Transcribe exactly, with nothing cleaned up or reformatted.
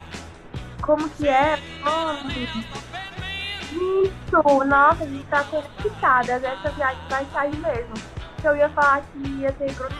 Como que é? Isso, nossa, a gente tá sendo excitada. Essa viagem vai sair mesmo. Eu ia falar que ia ter grosso